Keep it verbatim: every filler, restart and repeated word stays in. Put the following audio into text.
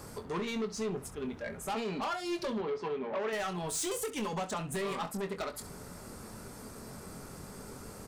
ドリームチーム作るみたいなさ、うん、あれいいと思うよ、そういうのは。俺あの親戚のおばちゃん全員集めてから作る、